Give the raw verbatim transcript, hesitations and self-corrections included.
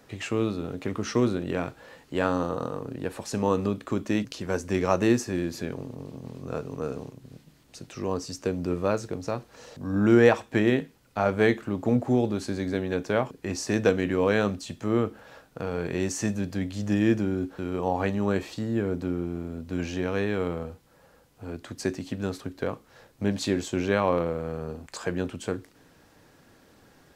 quelque chose, quelque chose, il y a, il y a, un, il y a forcément un autre côté qui va se dégrader, c'est, c'est, on a, on a, c'est toujours un système de vase comme ça. Le R P, avec le concours de ces examinateurs, essaie d'améliorer un petit peu euh, et essaie de, de guider, de, de, en réunion F I, de, de gérer euh, euh, toute cette équipe d'instructeurs, même si elle se gère euh, très bien toute seule.